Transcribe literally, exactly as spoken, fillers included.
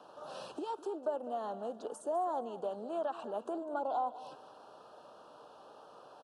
يأتي البرنامج ساندا لرحلة المرأة